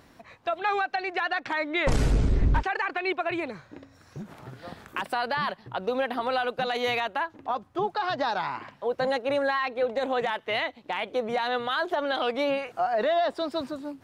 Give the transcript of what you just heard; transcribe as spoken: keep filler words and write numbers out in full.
तब ना हुआ तनी ज्यादा खाएंगे। सरदार तनी पकड़िए ना। आ सरदार अब दो मिनट हम लालू का लाइएगा था। अब तू कहाँ जा रहा है? उतना क्रीम लगा के उज्जर हो जाते हैं, काहे के बियाह में माल सब न होगी। अरे सुन सुन सुन सुन